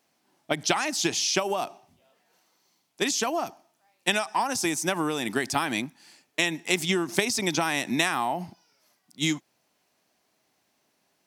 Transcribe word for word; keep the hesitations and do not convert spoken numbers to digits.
Like giants just show up. They just show up. And honestly, it's never really in a great timing. And if you're facing a giant now, you